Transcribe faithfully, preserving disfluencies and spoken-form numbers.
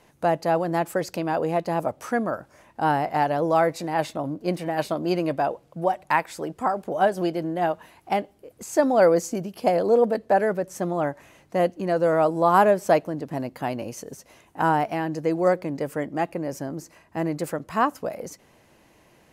But uh, when that first came out, we had to have a primer uh, at a large national, international meeting about what actually PARP was. We didn't know. And similar with C D K, a little bit better, but similar, that, you know, there are a lot of cyclin-dependent kinases, uh, and they work in different mechanisms and in different pathways.